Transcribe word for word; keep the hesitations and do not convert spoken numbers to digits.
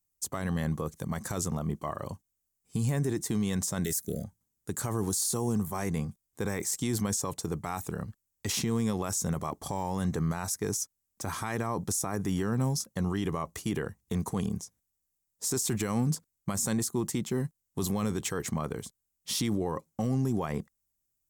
Spider-Man book that my cousin let me borrow. He handed it to me in Sunday school. The cover was so inviting that I excused myself to the bathroom, eschewing a lesson about Paul in Damascus to hide out beside the urinals and read about Peter in Queens. Sister Jones, my Sunday school teacher, was one of the church mothers. She wore only white,